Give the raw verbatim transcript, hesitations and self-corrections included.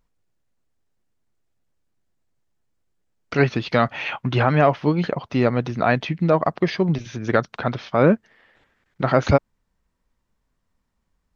Richtig, genau. Und die haben ja auch wirklich auch, die haben ja diesen einen Typen da auch abgeschoben, dieses, dieser ganz bekannte Fall nach El